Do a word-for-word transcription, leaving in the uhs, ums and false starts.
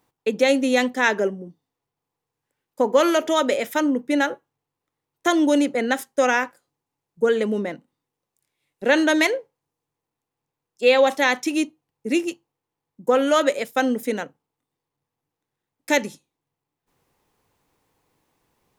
e jaydi yankagal mum ko gollotoɓe e fannu pinal tan goni ɓe naftoraka golle mumen rendo men ƴewata tigi rigi golloɓe e fannu final kadi